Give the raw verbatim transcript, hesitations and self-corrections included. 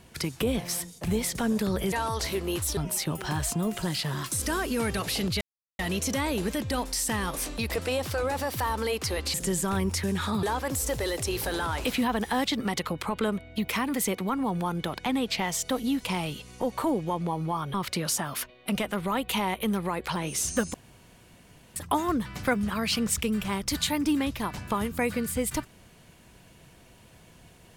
To gifts, this bundle is child who needs your personal pleasure. Start your adoption journey today with Adopt South. You could be a forever family to a child designed to enhance love and stability for life. If you have an urgent medical problem, you can visit one one one dot n h s dot u k or call one one one after yourself and get the right care in the right place. The on from nourishing skincare to trendy makeup, fine fragrances to